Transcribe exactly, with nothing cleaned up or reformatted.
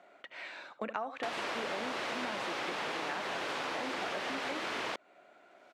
Und auch das U N-Klimaschutzsekretariat hat veröffentlicht,